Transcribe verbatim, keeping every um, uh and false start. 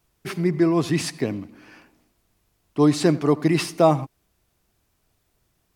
mi bylo ziskem. To jsem pro Krista